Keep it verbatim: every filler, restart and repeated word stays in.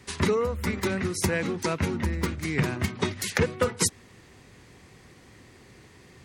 Tô ficando cego pra poder guiar. Eu tô